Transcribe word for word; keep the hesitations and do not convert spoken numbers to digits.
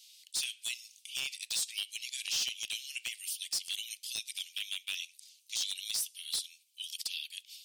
So when he described when you go to shoot, you don't want to be reflexive. You don't want to pull out the gun, bang, bang, bang, because you're going to miss the person or the target.